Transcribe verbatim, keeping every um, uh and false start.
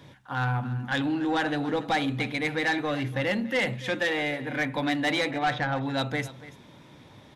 a algún lugar de Europa y te querés ver algo diferente, yo te recomendaría que vayas a Budapest.